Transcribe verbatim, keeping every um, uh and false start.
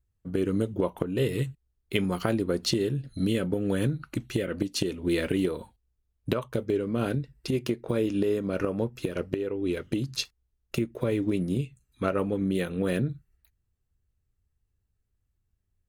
kabedo me gwoko lee i mwaka alip acel mia abongwen ki pyerabicel wiya aryo. Dok kabedo man tye ki kwai lee maromo pyerabiro wiya abic ki kwai winyi maromo mia angwen